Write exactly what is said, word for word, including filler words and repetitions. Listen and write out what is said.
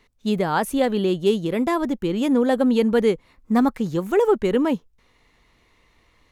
இது ஆசியாவிலேயே இரண்டாவது பெரிய நூலகம் என்பது நமக்கு எவ்வளவு பெருமை!